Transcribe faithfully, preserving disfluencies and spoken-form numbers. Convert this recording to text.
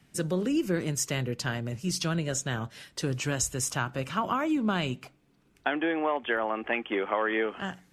He's a believer in Standard Time, and he's joining us now to address this topic. How are you, Mike? I'm doing well, Geraldine. Thank you. How are you? Uh,